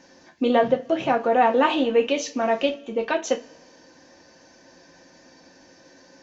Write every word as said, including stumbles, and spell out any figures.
millal teeb Põhja-Korea lähi- või keskmaa rakettide katset